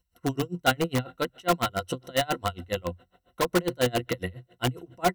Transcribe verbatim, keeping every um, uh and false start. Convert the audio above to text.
करून तांणी ह्या कच्च्या मालाचो तयार म्हाल केलो, कपडे तयार केले आनी उपाट